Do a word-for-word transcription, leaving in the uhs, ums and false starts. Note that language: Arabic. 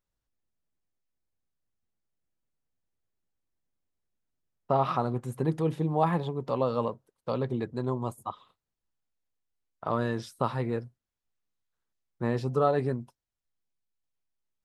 صح، انا كنت مستنيك تقول فيلم واحد عشان كنت اقول لك غلط، كنت اقول لك الاثنين هما الصح. اه ماشي صح كده. ماشي الدور عليك انت.